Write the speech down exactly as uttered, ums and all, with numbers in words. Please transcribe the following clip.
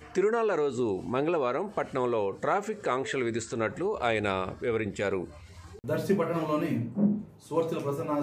తిరునాళ్ల రోజు మంగళవారం పట్టణంలో ట్రాఫిక్ ఆంక్షలు విధిస్తున్నట్లు ఆయన వివరించారు. దర్శి పట్టణంలోని సువర్చల ప్రసన్న